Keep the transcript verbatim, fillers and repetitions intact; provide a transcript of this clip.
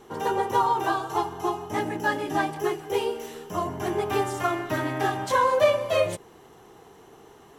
The menorah, oh, oh, everybody light with me. Open the gifts from Hanukkah, jolly.